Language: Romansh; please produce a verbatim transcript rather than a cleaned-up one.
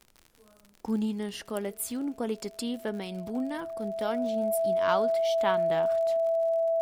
Cun ina scolaziun qualitativamein buna contonschi ins in ault standard.